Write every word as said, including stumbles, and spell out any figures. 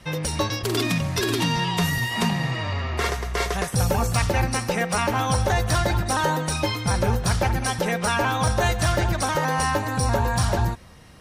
समोसा करना खेबा ओते छौड़ी के भा, आलू भटक ना खेबा ओते छौड़ी के भा।